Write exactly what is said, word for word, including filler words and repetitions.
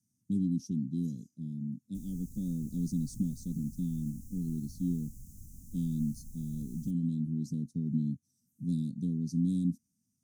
maybe we shouldn't do it. Um, I, I recall I was in a small southern town earlier this year, and uh, a gentleman who was there told me that there was a man